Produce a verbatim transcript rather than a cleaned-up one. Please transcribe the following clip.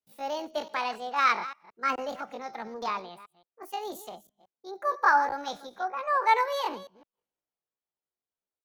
diferentes para llegar más lejos que en otros mundiales. No se dice. Y en Copa Oro México ganó, ganó bien.